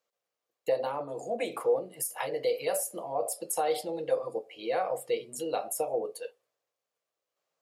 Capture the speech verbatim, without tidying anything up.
Der Name Rubicon ist eine der ersten Ortsbezeichnungen der Europäer auf der Insel Lanzarote.